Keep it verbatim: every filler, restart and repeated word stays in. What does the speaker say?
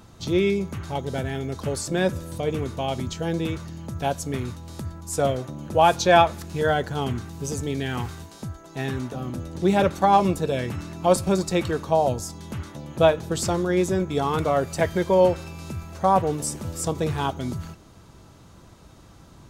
G, talk about Anna Nicole Smith fighting with Bobby Trendy. That's me. So watch out, here I come. This is me now. And um, we had a problem today. I was supposed to take your calls, but for some reason, beyond our technical problems, something happened.